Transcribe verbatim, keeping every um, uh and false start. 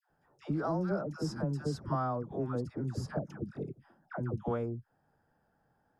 The elder at the center smiled almost imperceptibly, and the boy